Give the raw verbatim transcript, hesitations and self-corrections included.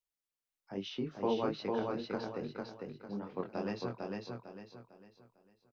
Així fou aixecada el castell, una fortalesa fortalesa.